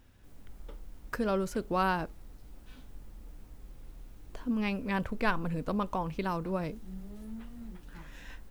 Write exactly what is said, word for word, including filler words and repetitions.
คือเรารู้สึกว่าทำงานงานทุกอย่างมันถึงต้องมากองที่เราด้วย